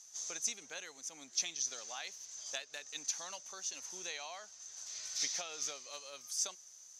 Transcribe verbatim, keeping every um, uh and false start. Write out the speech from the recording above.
But it's even better when someone changes their life, that, that internal person of who they are, because of, of, of some